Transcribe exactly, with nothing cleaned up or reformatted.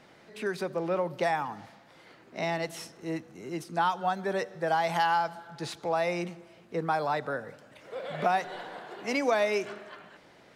Pictures of the little gown. And it's, it, it's not one that, it, that I have displayed in my library. But anyway,